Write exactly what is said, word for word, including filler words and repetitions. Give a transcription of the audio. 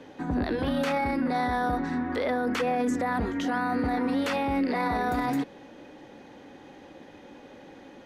Let me in now. Bill Gates, Donald Trump, let me in now.